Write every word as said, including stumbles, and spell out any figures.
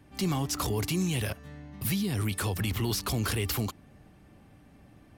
optimal zu koordinieren. Wie Recovery Plus konkret funktioniert,